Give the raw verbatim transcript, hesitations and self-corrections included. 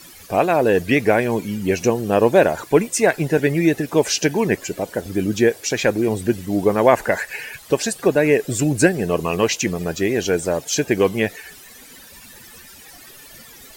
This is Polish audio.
Pala, ale biegają i jeżdżą na rowerach. Policja interweniuje tylko w szczególnych przypadkach, gdy ludzie przesiadują zbyt długo na ławkach. To wszystko daje złudzenie normalności. Mam nadzieję, że za trzy tygodnie